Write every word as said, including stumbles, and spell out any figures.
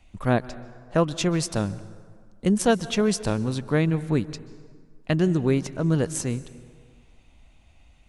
cracked, held a cherry stone. Inside the cherry stone was a grain of wheat, and in the wheat a millet seed.